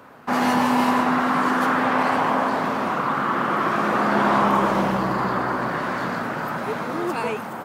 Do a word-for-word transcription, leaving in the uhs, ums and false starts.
Buhay.